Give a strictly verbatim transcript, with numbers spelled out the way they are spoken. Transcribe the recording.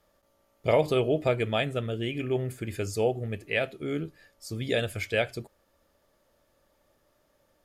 Braucht Europa gemeinsame Regelungen für die Versorgung mit Erdöl sowie eine verstärkte Ko